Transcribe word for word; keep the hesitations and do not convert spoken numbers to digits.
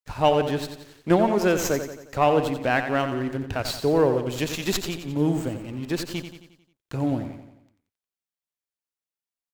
psychologist. No one was a psychology background or even pastoral. It was just, you just keep moving and you just keep going.